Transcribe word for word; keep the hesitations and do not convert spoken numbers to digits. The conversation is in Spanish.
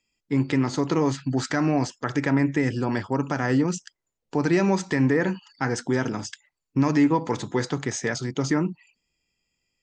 en que nosotros buscamos prácticamente lo mejor para ellos, podríamos tender a descuidarlos. No digo, por supuesto, que sea su situación,